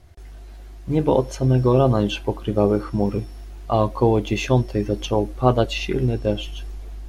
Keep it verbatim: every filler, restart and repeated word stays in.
"Niebo od samego rana już pokrywały chmury, a około dziesiątej zaczął padać silny deszcz."